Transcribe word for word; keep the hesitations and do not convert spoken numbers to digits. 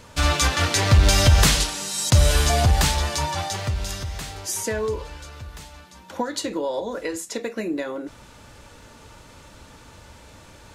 So Portugal is typically known